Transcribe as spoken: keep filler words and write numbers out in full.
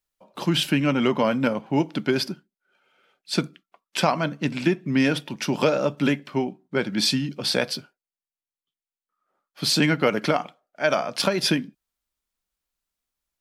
krydse fingrene, lukke øjnene og håbe det bedste, så tager man et lidt mere struktureret blik på, hvad det vil sige at satse. For Singer gør det klart, at der er tre ting,